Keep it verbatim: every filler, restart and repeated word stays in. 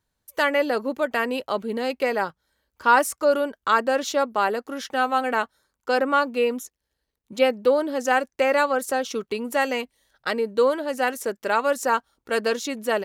ताणें लघुपटांनी अभिनय केला, खास करून आदर्श बालकृष्णा वांगडा कर्मा गेम्स, जें दोन हजार तेरा वर्सा शूटिंग जालें आनी दोन हजार सतरा वर्सा प्रदर्शीत जालें.